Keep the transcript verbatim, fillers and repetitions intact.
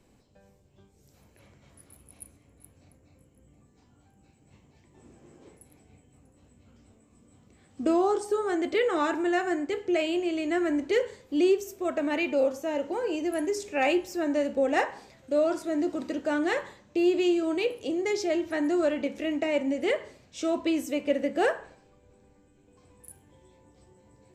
டோர்ஸும் வந்துட்டு நார்மலாக வந்து பிளெயின் இல்லைன்னா வந்துட்டு லீவ்ஸ் போட்ட மாதிரி டோர்ஸாக இருக்கும். இது வந்து ஸ்ட்ரைப்ஸ் வந்தது போல் டோர்ஸ் வந்து கொடுத்துருக்காங்க. TV unit. இந்த ஷெல்ஃப் வந்து ஒரு டிஃப்ரெண்ட்டாக இருந்தது ஷோ பீஸ் வைக்கிறதுக்கு.